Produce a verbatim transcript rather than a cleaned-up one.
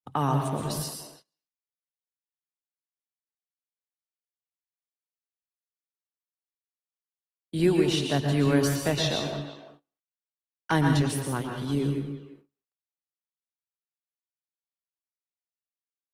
authors. You wish that you were special. I'm just like you.